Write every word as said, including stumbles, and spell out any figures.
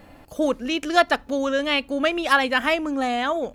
ขูดรีดเลือดจากกูหรือไงกูไม่มีอะไรจะให้มึงแล้ว